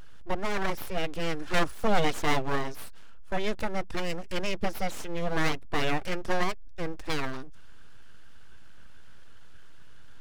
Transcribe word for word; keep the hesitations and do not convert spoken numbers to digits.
But now I see again how foolish I was, for you can attain any position you like by your intellect and talent.